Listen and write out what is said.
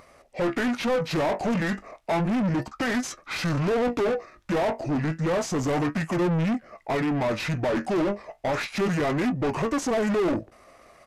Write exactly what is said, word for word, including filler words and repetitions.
हॉटेलच्या ज्या खोलीत आम्ही नुकतेच शिरलो होतो त्या खोलीतल्या सजावटीकडे मी आणि माझी बायको आश्चर्याने बघतच राहिलो.